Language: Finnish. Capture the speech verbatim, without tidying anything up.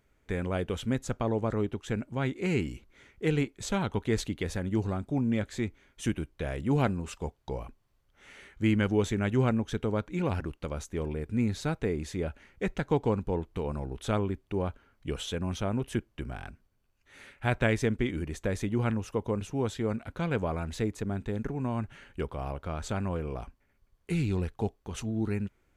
Teen laitos metsäpalovaroituksen vai ei, eli saako keskikesän juhlan kunniaksi sytyttää juhannuskokkoa. Viime vuosina juhannukset ovat ilahduttavasti olleet niin sateisia, että kokon poltto on ollut sallittua, jos sen on saanut syttymään. Hätäisempi yhdistäisi juhannuskokon suosion Kalevalan seitsemänteen runoon, joka alkaa sanoilla: ei ole kokko suuren